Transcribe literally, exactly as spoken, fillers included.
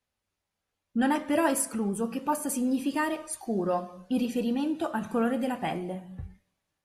Non è però escluso che possa significare "scuro", in riferimento al colore della pelle.